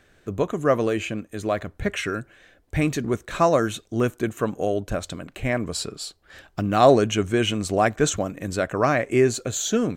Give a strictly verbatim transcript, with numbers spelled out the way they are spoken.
The book of Revelation is like a picture painted with colors lifted from Old Testament canvases. A knowledge of visions like this one in Zechariah is assumed.